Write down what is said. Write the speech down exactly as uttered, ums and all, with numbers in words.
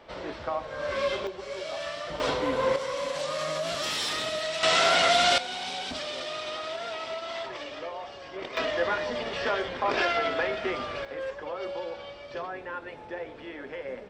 This car, even the wheel nuts. They've actually shown publicly making its global dynamic debut here.